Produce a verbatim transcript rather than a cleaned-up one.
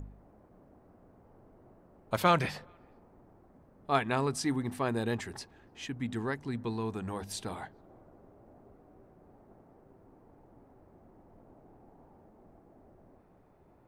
I found it. Alright, now let's see if we can find that entrance. Should be directly below the North Star.